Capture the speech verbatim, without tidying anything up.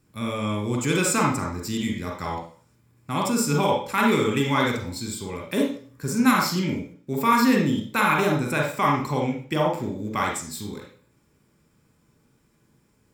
呃，我觉得上涨的几率比较高。然后这时候他又有另外一个同事说了，哎，可是纳西姆，我发现你大量的在放空标普五百指数，哎，